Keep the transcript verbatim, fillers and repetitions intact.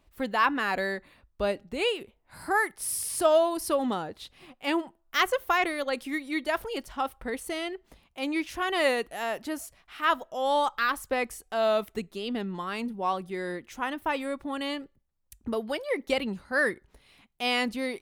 for that matter, but they hurt so, so much. And as a fighter, like you're, you're definitely a tough person, and you're trying to uh, just have all aspects of the game in mind while you're trying to fight your opponent. But when you're getting hurt and you're